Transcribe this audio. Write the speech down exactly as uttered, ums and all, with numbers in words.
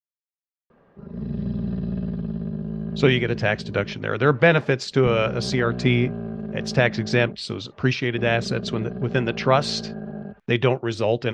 So you get a tax deduction there. There are benefits to a, a C R T. It's tax exempt, so it's appreciated assets when the, within the trust. They don't result in